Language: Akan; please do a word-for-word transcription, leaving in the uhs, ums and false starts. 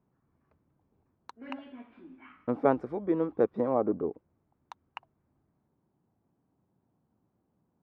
Mfrantefo binom pɛ pɛn wɔ dodow.